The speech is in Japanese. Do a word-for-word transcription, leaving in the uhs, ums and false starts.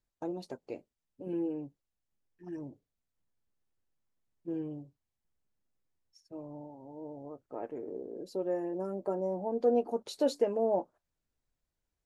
ありましたっけ？うん。はい。うん。そう、わかる。それ、なんかね、本当にこっちとしても、